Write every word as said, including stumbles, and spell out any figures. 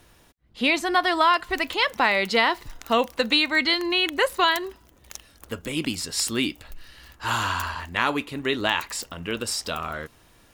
Here's another log for the campfire, Jeff. Hope the beaver didn't need this one. The baby's asleep. Ah, now we can relax under the stars.